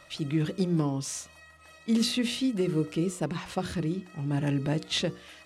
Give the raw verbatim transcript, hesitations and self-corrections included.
figure immense. Il suffit d'évoquer Sabah Fakhri, Omar al-Batch,